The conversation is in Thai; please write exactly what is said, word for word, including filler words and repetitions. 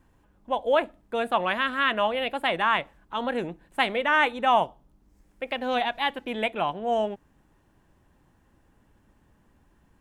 บอกโอ๊ยเกินสองร้อยห้าสิบห้าน้องยังไงก็ใส่ได้เอามาถึงใส่ไม่ได้อีดอกเป็นกระเทยแอปแอดจะตีนเล็กหรองง